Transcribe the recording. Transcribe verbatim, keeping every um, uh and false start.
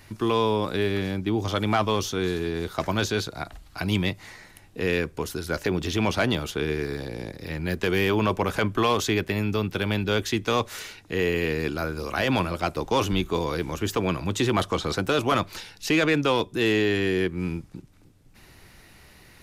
ejemplo, eh, dibujos animados eh, japoneses, a, anime, eh, pues desde hace muchísimos años. Eh, en E T V uno, por ejemplo, sigue teniendo un tremendo éxito eh, la de Doraemon, el gato cósmico. Hemos visto, bueno, muchísimas cosas. Entonces, bueno, sigue habiendo... Eh,